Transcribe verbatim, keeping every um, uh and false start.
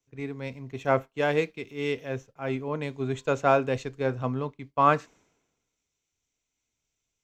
तकरीर में इंकशाफ किया है कि ए एस आई ओ ने गुज़िश्ता साल दहशतगर्द हमलों की पाँच